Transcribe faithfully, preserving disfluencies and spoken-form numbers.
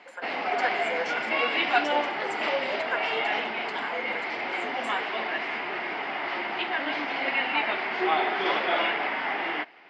von den Muttergesellschaften begleitet, wenn sie Pakete enthalten.